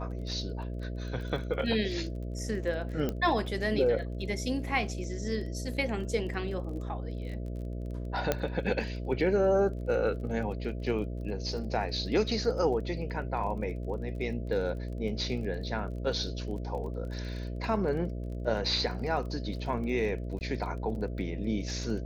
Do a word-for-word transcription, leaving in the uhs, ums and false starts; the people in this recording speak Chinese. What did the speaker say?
没事啊。嗯，是的。嗯，那我觉得你的你的心态其实是是非常健康又很好的耶。我觉得呃没有，就就人生在世，尤其是呃我最近看到美国那边的年轻人，像二十出头的，他们呃想要自己创业不去打工的比例是